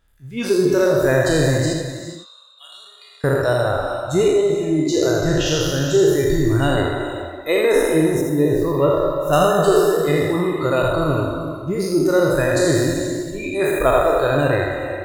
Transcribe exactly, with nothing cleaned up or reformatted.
वीज वितरण फ्रँचायझीची करताना जे एन ई बीचे अध्यक्ष संजय सेठी म्हणाले, M S M E C L सोबत सामंजस्य एम ओ यू करार करून वीज वितरण फ्रँचायझी डी एफ प्राप्त करणारे